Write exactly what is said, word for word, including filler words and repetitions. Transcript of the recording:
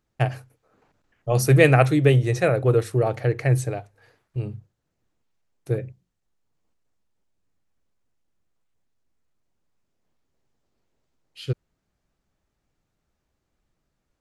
哎，然后随便拿出一本以前下载过的书，然后开始看起来。嗯，对，是，